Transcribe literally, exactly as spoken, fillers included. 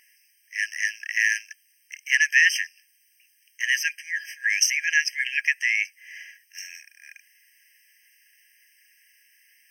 And, and, and in a vision, it is important for us, even as we look at the uh,